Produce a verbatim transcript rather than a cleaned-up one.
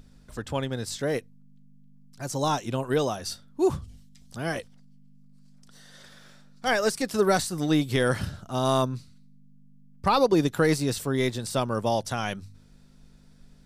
for twenty minutes straight. That's a lot. You don't realize. Whew. All right. All right, let's get to the rest of the league here. Um, probably the craziest free agent summer of all time.